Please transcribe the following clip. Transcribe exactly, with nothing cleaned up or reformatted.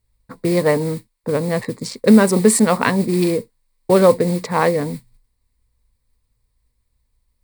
Beeren. Bologna fühlt sich immer so ein bisschen auch an wie Urlaub in Italien.